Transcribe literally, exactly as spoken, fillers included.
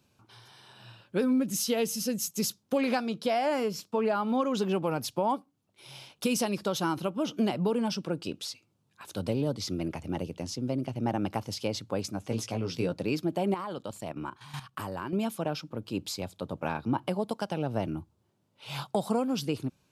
με τις σχέσεις, τις πολυγαμικές, πολυαμόρους, δεν ξέρω πώς να τις πω, και είσαι ανοιχτός άνθρωπος, ναι, μπορεί να σου προκύψει. Αυτό δεν λέω ότι συμβαίνει κάθε μέρα, γιατί αν συμβαίνει κάθε μέρα με κάθε σχέση που έχεις να θέλεις κι άλλους δύο-τρεις, μετά είναι άλλο το θέμα. Αλλά αν μια φορά σου προκύψει αυτό το πράγμα, εγώ το καταλαβαίνω. Ο χρόνος δείχνει.